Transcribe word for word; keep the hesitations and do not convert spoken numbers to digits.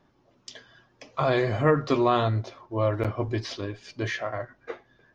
I heard the land where the hobbits live, the Shire.